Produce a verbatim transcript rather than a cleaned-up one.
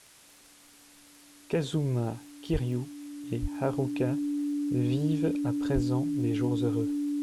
Kazuma Kiryu et Haruka vivent à présent des jours heureux.